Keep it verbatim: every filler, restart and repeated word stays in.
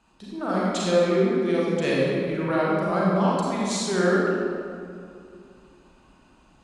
Didn't I tell you the other day, Peter Rabbit, that I am not to be disturbed?